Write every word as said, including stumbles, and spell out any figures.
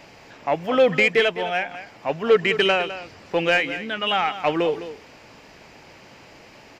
அவ்வளோ டீட்டெயிலாக போங்க, அவ்வளோ டீட்டெயிலாக போங்க, என்னென்னலாம் அவ்வளோ